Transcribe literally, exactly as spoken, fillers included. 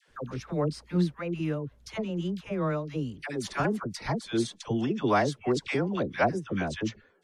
Coco Schwartz, News Radio, ten eighty K R L D. And it's time for Texas to legalize sports gambling. That is the message